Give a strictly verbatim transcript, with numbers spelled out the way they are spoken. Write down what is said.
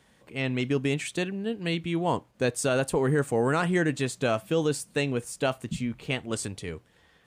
And maybe you'll be interested in it, maybe you won't. That's uh, that's what we're here for. We're not here to just uh, fill this thing with stuff that you can't listen to.